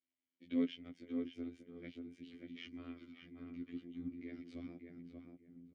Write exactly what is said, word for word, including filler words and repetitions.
Die deutschen Nationalsozialisten rächten sich für die Schmach an angeblichen Juden gern zu haben.